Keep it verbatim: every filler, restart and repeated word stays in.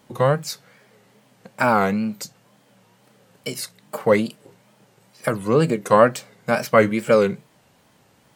cards, and it's quite a really good card. That's why we've really